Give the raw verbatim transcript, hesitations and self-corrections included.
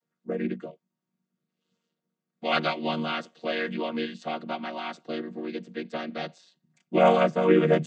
ready to go. Well, I got one last player. Do you want me to talk about my last player before we get to big time bets? Well, I thought we would have